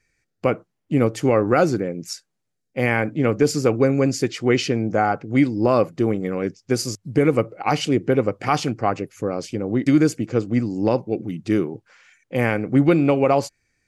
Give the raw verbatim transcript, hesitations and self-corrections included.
but, you know, to our residents. And, you know, this is a win-win situation that we love doing. You know, it's, this is a bit of a, actually a bit of a passion project for us. You know, we do this because we love what we do, and we wouldn't know what else